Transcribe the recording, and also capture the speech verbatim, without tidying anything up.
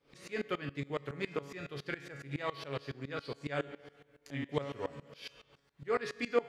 ciento veinticuatro mil doscientos trece afiliados a la Seguridad Social en cuatro años. Yo les pido